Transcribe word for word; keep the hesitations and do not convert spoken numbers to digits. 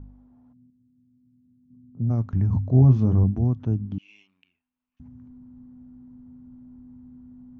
Как легко заработать деньги.